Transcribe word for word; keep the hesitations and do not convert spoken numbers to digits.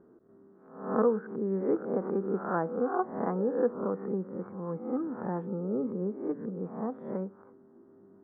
Русский язык для третьих классников, страница сто тридцать восемь, упражнение двести пятьдесят шесть.